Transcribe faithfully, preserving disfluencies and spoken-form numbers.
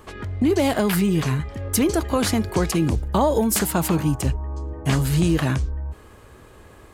Nu bij Elvira. twintig procent korting op al onze favorieten. Elvira.